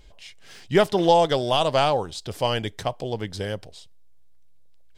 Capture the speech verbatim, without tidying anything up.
You have to log a lot of hours to find a couple of examples.